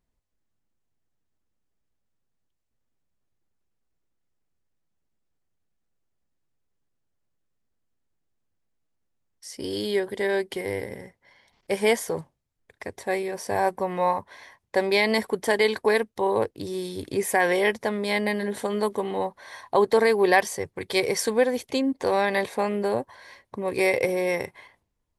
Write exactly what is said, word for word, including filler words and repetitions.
Sí, yo creo que es eso, ¿cachai? O sea, como también escuchar el cuerpo y, y saber también en el fondo como autorregularse, porque es súper distinto en el fondo, como que... eh,